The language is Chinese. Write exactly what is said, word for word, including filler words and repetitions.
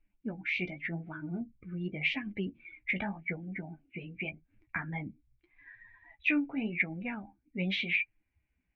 永世的君王，独一的上帝，直到永永远远。阿们。尊贵荣耀原是